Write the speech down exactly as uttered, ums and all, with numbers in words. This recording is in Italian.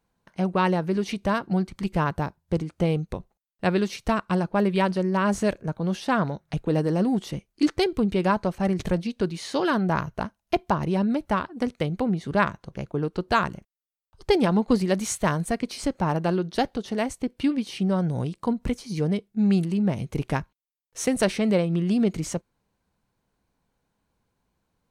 è uguale a velocità moltiplicata per il tempo. La velocità alla quale viaggia il laser la conosciamo, è quella della luce. Il tempo impiegato a fare il tragitto di sola andata è pari a metà del tempo misurato, che è quello totale. Otteniamo così la distanza che ci separa dall'oggetto celeste più vicino a noi con precisione millimetrica. Senza scendere ai millimetri sappiamo